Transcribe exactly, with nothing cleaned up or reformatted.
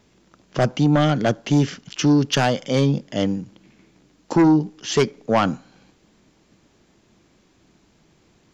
Fatimah Lateef, Cheo Chai Eng, and Khoo Seok Wan.